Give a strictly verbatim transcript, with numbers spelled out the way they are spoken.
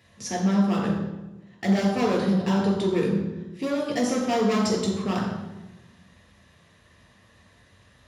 said my father, and I followed him out of the room, feeling as if I wanted to cry.